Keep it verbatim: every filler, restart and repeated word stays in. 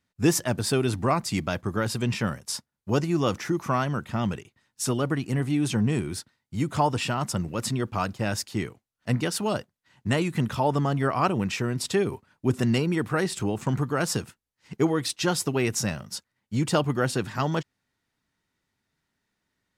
This episode is brought to you by Progressive Insurance. Whether you love true crime or comedy, celebrity interviews or news, you call the shots on what's in your podcast queue. And guess what? Now you can call them on your auto insurance too with the Name Your Price tool from Progressive. It works just the way it sounds. You tell Progressive how much